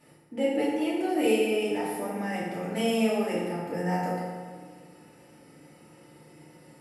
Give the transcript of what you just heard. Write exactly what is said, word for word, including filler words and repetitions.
Dependiendo de la forma del torneo o del campeonato